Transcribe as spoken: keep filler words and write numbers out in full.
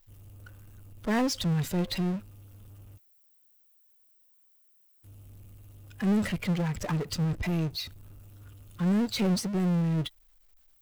Browse to my photo, and then click and drag to add it to my page. I'm going to change the blend mode